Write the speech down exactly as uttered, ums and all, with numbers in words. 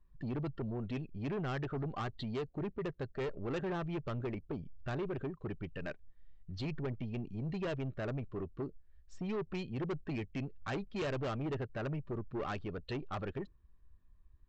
இருபத்தி மூன்றில் இரு நாடுகளும் ஆற்றிய குறிப்பிடத்தக்க உலகளாவிய பங்களிப்பை தலைவர்கள் குறிப்பிட்டனர். ஜி டுவெண்டியின் இந்தியாவின் தலைமை பொறுப்பு, சிஓபி இருபத்தி எட்டின் ஐக்கிய அரபு அமீரக தலைமை பொறுப்பு ஆகியவற்றை அவர்கள்